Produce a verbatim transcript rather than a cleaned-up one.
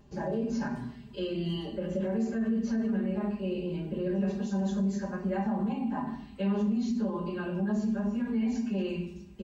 esta brecha, el, de cerrar esta brecha de manera que el empleo de las personas con discapacidad aumenta. Hemos visto en algunas situaciones que